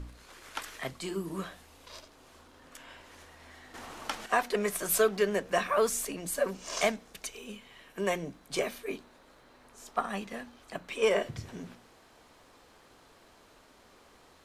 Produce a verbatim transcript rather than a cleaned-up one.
Adieu. After Mister Sugden, the house seemed so empty. And then Geoffrey Spider appeared and